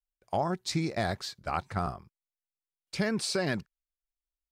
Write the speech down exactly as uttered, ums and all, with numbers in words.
R T X dot com. ten cent